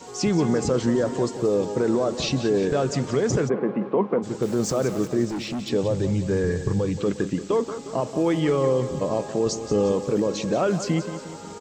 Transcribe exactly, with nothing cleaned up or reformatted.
Sigur, mesajul ei a fost preluat și de, de alți influenceri de pe TikTok, pentru că dânsa are vreo treizeci și ceva de mii de urmăritori pe TikTok. Apoi a fost preluat și de alții.